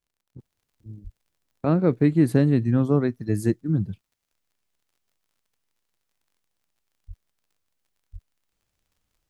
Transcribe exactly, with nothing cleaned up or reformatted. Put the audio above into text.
Kanka peki sence dinozor eti lezzetli midir?